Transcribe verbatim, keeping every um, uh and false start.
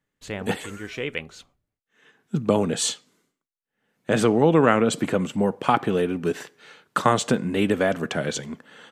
sandwich in your shavings. Bonus. As the world around us becomes more populated with constant native advertising,